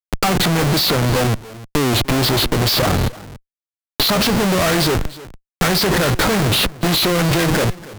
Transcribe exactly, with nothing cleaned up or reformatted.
ultimate descendant is Jesus the Son. Subsequent to Isaac, Isaac had twins, Esau and Jacob.